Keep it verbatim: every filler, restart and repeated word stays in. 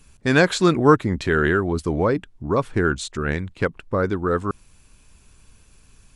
An excellent working terrier was the white, rough-haired strain kept by the Reverend